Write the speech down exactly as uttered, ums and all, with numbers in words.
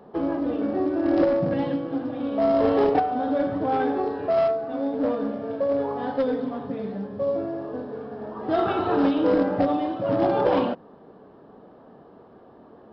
Seu pensamento, pelo menos por um momento,